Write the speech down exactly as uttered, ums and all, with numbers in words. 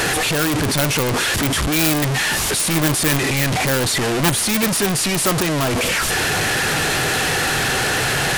carry potential between Stevenson and Harris here. And if Stevenson sees something like